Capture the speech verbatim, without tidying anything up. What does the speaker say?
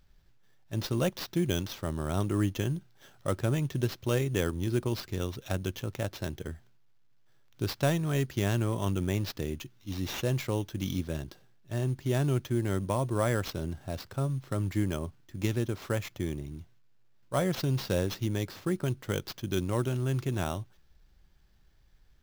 And select students from around the region are coming to display their musical skills at the Chilkat Center. The Steinway piano on the main stage is essential to the event, and piano tuner Bob Ryerson has come from Juneau to give it a fresh tuning. Ryerson says he makes frequent trips to the Northern Lynn Canal